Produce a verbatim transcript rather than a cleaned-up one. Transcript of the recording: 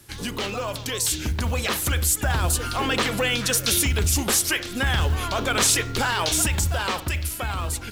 You gon' love this, the way I flip styles. I'll make it rain just to see the truth stripped now. I got a shit pal, six style, thick files.